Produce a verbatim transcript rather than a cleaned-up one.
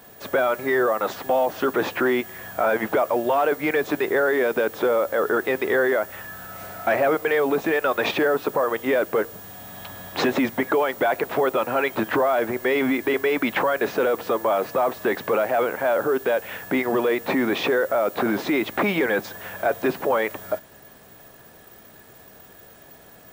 Bound here on a small surface street. Uh, you've got a lot of units in the area that's uh, or in the area. I haven't been able to listen in on the sheriff's department yet, but since he's been going back and forth on Huntington Drive, he may be, they may be trying to set up some uh, stop sticks, but I haven't ha heard that being relayed to the sheriff, uh, to the C H P units at this point.